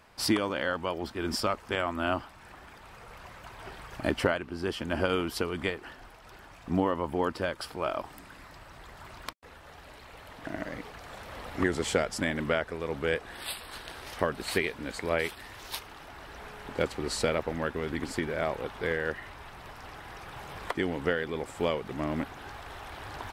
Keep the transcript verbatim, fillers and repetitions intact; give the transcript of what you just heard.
See all the air bubbles getting sucked down now. I try to position the hose so we get more of a vortex flow. Alright, here's a shot standing back a little bit. Hard to see it in this light. But that's what the setup I'm working with. You can see the outlet there. Dealing with very little flow at the moment.